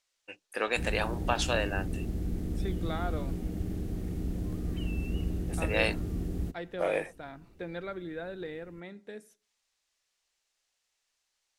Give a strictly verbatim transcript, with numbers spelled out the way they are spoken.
creo que estarías un paso adelante. Sí, claro. Estaría ver, ahí te va esta. Tener la habilidad de leer mentes